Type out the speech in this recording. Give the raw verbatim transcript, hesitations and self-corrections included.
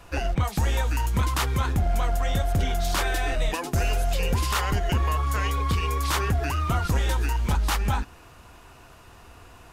My rims, my, my, my rims keep shining. My rims keep shining and my paint keep dripping. My rims, my, my